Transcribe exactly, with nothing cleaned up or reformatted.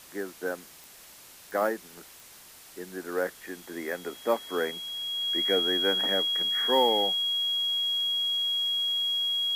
gives them guidance in the direction to the end of suffering, because they then have control